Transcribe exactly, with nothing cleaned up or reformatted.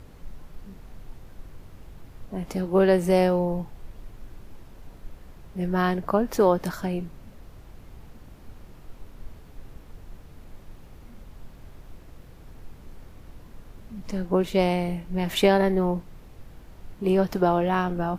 התרגול הזה הוא למען כל צורות החיים. תרגול שמאפשר לנו להיות בעולם